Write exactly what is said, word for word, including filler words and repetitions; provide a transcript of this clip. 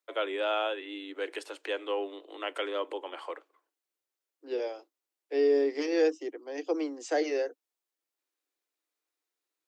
calidad y ver que estás pillando un, una calidad un poco mejor. Ya. Yeah. Eh, ¿Qué iba a decir? Me dijo mi insider